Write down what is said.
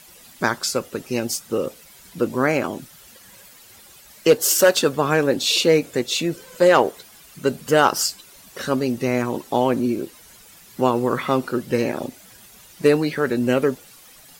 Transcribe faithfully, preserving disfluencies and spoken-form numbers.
backs up against the, the ground. It's such a violent shake that you felt the dust coming down on you while we're hunkered down. Then we heard another